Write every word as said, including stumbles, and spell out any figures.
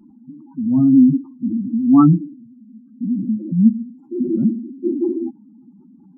one, one, two,